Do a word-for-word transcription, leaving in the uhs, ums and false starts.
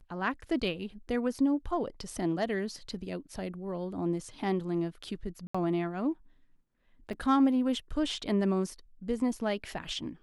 Alack the day, there was no poet to send letters to the outside world on this handling of Cupid's bow and arrow. The comedy was pushed in the most business-like fashion.